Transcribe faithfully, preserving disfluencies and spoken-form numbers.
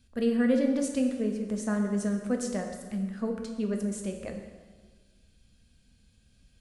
but he heard it indistinctly through the sound of his own footsteps and hoped he was mistaken.